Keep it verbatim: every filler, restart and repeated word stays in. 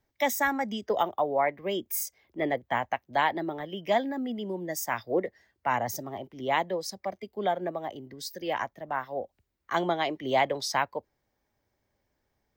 Kasama dito ang award rates na nagtatakda ng mga legal na minimum na sahod para sa mga empleyado sa partikular na mga industriya at trabaho. Ang mga empleyadong sakop